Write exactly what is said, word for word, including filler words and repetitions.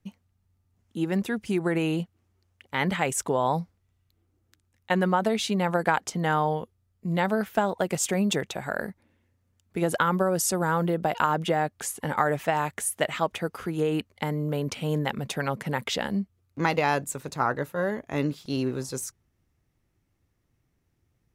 even through puberty and high school. And the mother she never got to know never felt like a stranger to her, because Ambra was surrounded by objects and artifacts that helped her create and maintain that maternal connection. My dad's a photographer, and he was just